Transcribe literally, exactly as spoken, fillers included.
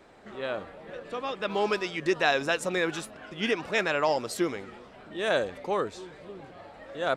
Yeah. Talk about the moment that you did that. Was that something that was just, you didn't plan that at all, I'm assuming? Yeah, of course. Yeah,